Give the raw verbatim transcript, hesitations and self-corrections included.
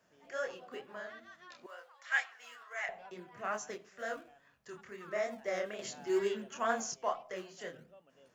Legal equipment were tightly wrapped in plastic film to prevent damage during transportation.